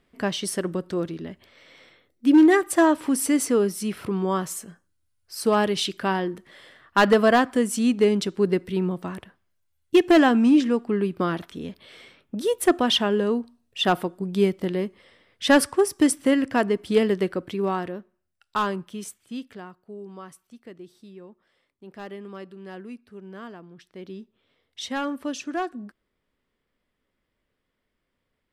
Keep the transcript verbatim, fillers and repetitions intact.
ca și sărbătorile. Dimineața fusese o zi frumoasă, soare și cald, adevărată zi de început de primăvară. E pe la mijlocul lui martie. Ghiță Pașalău și-a făcut ghetele, și-a scos pe stelca de piele de căprioară, a închis sticla cu mastică de hio, din care numai dumnealui turna la mușterii, și a înfășurat